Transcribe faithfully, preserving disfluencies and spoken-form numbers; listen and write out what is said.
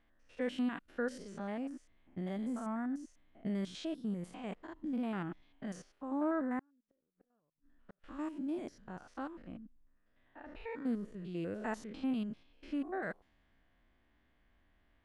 stretching out first his legs, and then his arms, and then shaking his head up and down as far around as it would go for five minutes without stopping, apparently with the view of ascertaining if he worked.